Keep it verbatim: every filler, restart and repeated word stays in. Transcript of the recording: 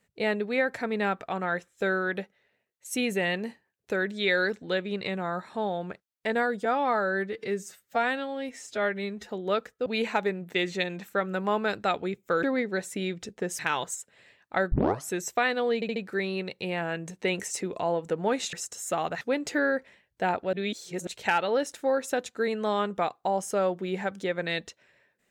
And we are coming up on our third season, third year living in our home. And our yard is finally starting to look the way we have envisioned from the moment that we first we received this house. Our grass is finally green, and thanks to all of the moisture saw that winter, that would be a catalyst for such green lawn, but also we have given it